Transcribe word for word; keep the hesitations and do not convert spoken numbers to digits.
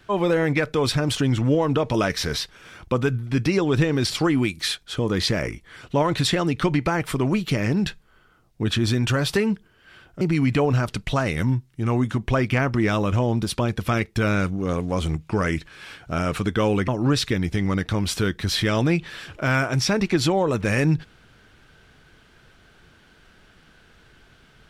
Over there and get those hamstrings warmed up, Alexis. But the the deal with him is three weeks, so they say. Lauren Koscielny could be back for the weekend, which is interesting. Maybe we don't have to play him. You know, we could play Gabriel at home, despite the fact, uh, well, it wasn't great uh, for the goal. They don't risk anything when it comes to Koscielny. Uh, and Santi Cazorla then...